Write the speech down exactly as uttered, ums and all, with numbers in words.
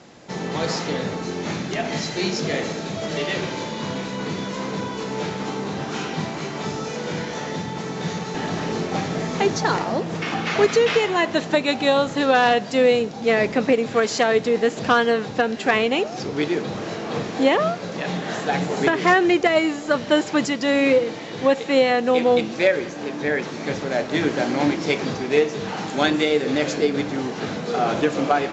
Ice skate. Yep. Speed skate. They do. Hey Charles, would you get like the figure girls who are doing, you know, competing for a show do this kind of um, training? That's what we do. Yeah? Yeah, it's like what we so do. How many days of this would you do with their normal? It, it varies, it varies because what I do is I normally take them through this. One day, the next day we do uh, different body